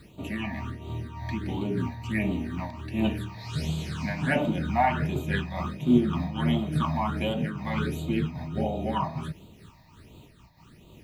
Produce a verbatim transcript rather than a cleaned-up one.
camera, people live in the canyon and over ten. And that's at night, they say about two in the morning or something like that, everybody's asleep, and the wall warm.